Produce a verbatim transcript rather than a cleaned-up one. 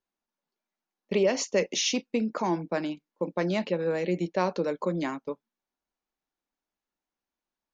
Trieste Shipping Company, compagnia che aveva ereditato dal cognato.